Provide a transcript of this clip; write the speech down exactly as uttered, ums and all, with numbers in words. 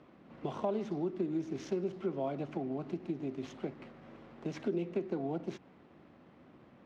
Magalies Water is the service provider for water to the district. This connected the water